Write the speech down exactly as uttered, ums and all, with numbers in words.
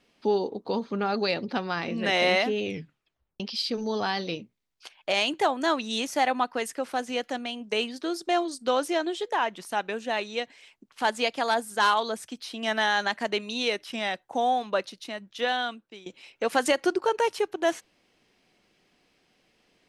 Pô, o corpo não aguenta mais, aí tem Né? que, tem que estimular ali. É, então, não, e isso era uma coisa que eu fazia também desde os meus doze anos de idade, sabe? Eu já ia, fazia aquelas aulas que tinha na, na academia, tinha combat, tinha jump, eu fazia tudo quanto é tipo dessas